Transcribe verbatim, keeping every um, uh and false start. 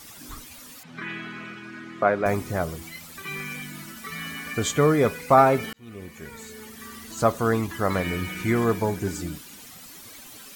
by Langkelly. The story of five teenagers suffering from an incurable disease.